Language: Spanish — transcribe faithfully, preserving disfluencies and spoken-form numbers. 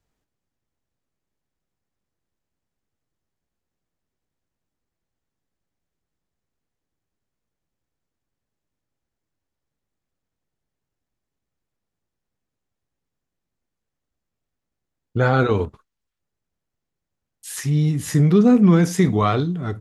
Claro, sí, sin duda no es igual